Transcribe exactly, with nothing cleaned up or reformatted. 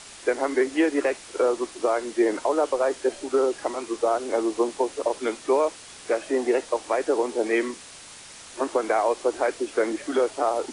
Dann haben wir hier direkt äh, sozusagen den Aula-Bereich der Schule, kann man so sagen, also so einen großen offenen Floor. Da stehen direkt auch weitere Unternehmen und von da aus verteilt sich dann die Schülerschar